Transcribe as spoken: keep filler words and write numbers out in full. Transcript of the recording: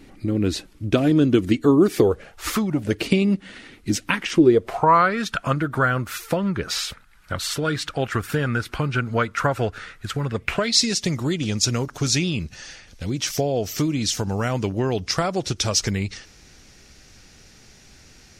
known as Diamond of the Earth or Food of the King, is actually a prized underground fungus. Now, sliced ultra-thin, this pungent white truffle is one of the priciest ingredients in haute cuisine. Now, each fall, foodies from around the world travel to Tuscany